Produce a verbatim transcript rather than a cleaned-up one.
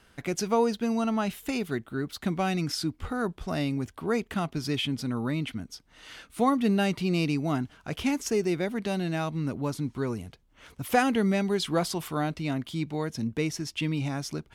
Jackets have always been one of my favorite groups, combining superb playing with great compositions and arrangements. Formed in nineteen eighty-one, I can't say they've ever done an album that wasn't brilliant. The founder members, Russell Ferrante on keyboards and bassist Jimmy Haslip,